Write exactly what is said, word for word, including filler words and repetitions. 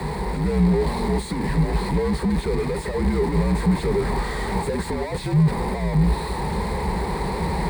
And then we'll, we'll see. We'll learn from each other. That's how we do it. We learn from each other. Thanks for watching. Um,